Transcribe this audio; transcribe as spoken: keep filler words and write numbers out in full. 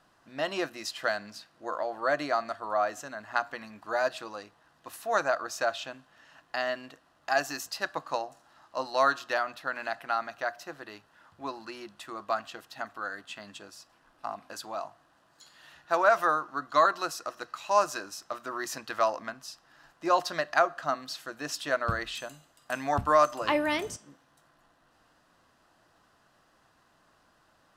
Many of these trends were already on the horizon and happening gradually before that recession, and as is typical, a large downturn in economic activity will lead to a bunch of temporary changes um, as well. However, regardless of the causes of the recent developments, the ultimate outcomes for this generation, and more broadly... I rent...